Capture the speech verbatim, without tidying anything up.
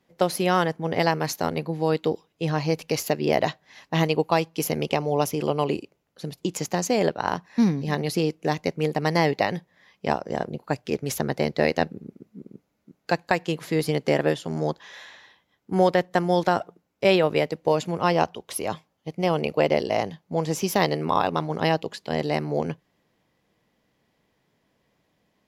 Tosiaan, että mun elämästä on niin kuin voitu ihan hetkessä viedä vähän niin kuin kaikki se, mikä mulla silloin oli semmoista itsestään selvää. Mm. Ihan jo siitä lähtien, että miltä mä näytän ja, ja niin kuin kaikki, että missä mä teen töitä, Ka- kaikki niin kuin fyysinen terveys sun muut. Mutta että multa ei ole viety pois mun ajatuksia. Että ne on niin kuin edelleen mun se sisäinen maailma, mun ajatukset on edelleen mun.